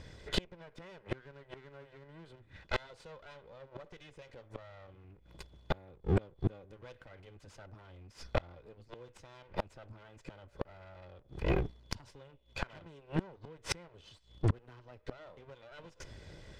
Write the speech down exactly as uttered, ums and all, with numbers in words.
Keeping that damn, you're gonna, you're gonna, you're gonna use him. Uh, so, uh, uh, what did you think of um, uh, the, the the red card given to Seb Hines? Uh, it was Lloyd Sam and Seb Hines kind of uh, tussling. Kind of. I mean, no, Lloyd Sam was just would not let go. He wouldn't. I was.